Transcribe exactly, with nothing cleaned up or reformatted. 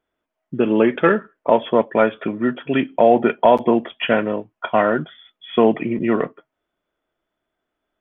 The latter also applies to virtually all the Adult Channel cards sold in Europe.